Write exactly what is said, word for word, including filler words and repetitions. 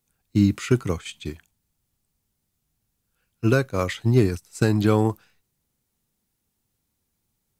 i przykrości. Lekarz nie jest sędzią